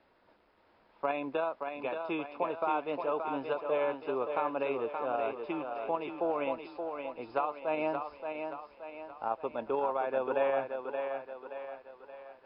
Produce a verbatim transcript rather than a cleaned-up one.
Framed up, framed got two twenty-five inch openings up there to accommodate uh, two twenty-four inch exhaust fans. I'll put my door right over there.